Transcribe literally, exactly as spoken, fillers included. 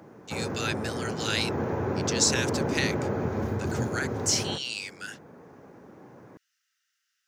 Do you buy Miller Lite? You just have to pick the correct team.